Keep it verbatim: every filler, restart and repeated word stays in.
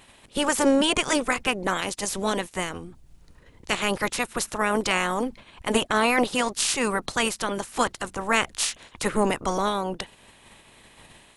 He was immediately recognized as one of them. The handkerchief was thrown down, and the iron-heeled shoe replaced on the foot of the wretch to whom it belonged.